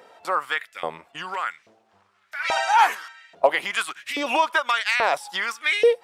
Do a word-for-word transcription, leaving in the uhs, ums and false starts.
our victim. You run. Okay, he just, he looked at my ass. Excuse me?